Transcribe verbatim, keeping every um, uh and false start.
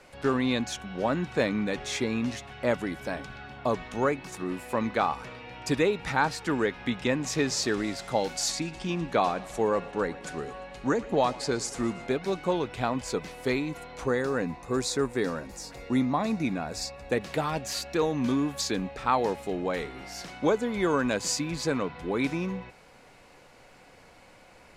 experienced one thing that changed everything, a breakthrough from God. Today, Pastor Rick begins his series called Seeking God for a Breakthrough. Rick walks us through biblical accounts of faith, prayer, and perseverance, reminding us that God still moves in powerful ways. Whether you're in a season of waiting